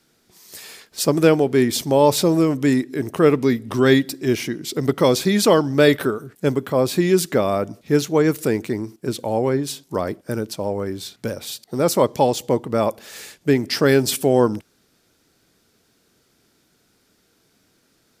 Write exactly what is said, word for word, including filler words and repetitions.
Some of them will be small, some of them will be incredibly great issues. And because he's our maker, and because he is God, his way of thinking is always right, and it's always best. And that's why Paul spoke about being transformed.